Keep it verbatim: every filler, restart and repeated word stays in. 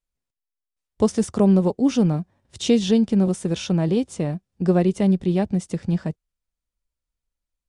После скромного ужина в честь Женькиного совершеннолетия говорить о неприятностях не хотят.